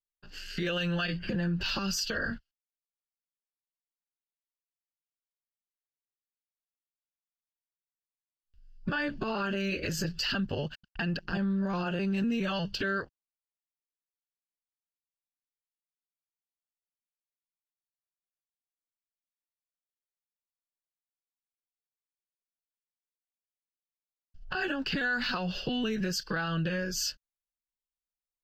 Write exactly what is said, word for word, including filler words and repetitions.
feeling like an imposter. My body is a temple, and I'm rotting in the altar. I don't care how holy this ground is.